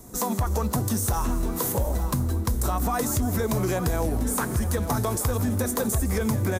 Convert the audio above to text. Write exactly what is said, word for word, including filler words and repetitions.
Som pa kon pou ki sa fort. Travail souffle moun remè ou. Sacrifié pas gangster, vin testem si gren nous plein.